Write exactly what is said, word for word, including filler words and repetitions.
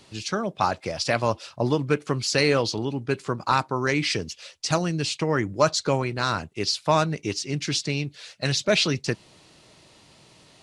Eternal podcast, have a, a little bit from sales, a little bit from operations, telling the story, what's going on. It's fun, it's interesting, and especially to